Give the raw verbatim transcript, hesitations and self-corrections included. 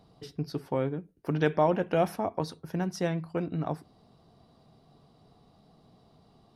Berichten zufolge wurde der Bau der Dörfer aus finanziellen Gründen auf